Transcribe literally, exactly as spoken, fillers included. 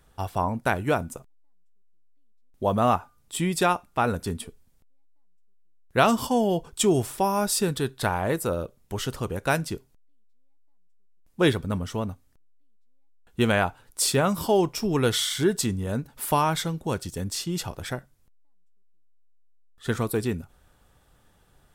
大房带院子，我们啊居家搬了进去。然后就发现这宅子不是特别干净。为什么那么说呢？因为啊前后住了十几年，发生过几件蹊跷的事儿。先说最近的，